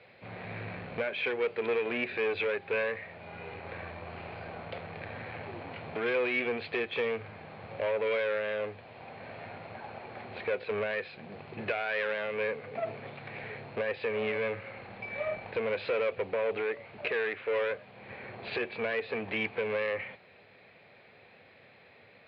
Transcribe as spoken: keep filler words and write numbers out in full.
Not sure what the little leaf is right there. Real even stitching all the way around. It's got some nice dye around it. Nice and even. So I'm going to set up a baldric carry for it. Sits nice and deep in there.